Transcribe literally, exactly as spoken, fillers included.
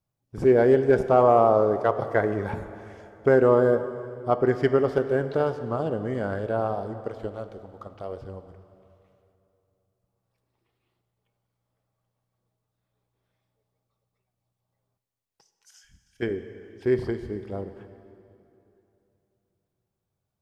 Sí, ahí él ya estaba de capa caída. Pero eh, a principios de los setenta, madre mía, era impresionante cómo cantaba ese hombre. Sí, sí, sí, sí, claro.